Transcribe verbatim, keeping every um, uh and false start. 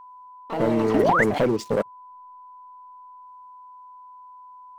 كان كان حلو الصراحة.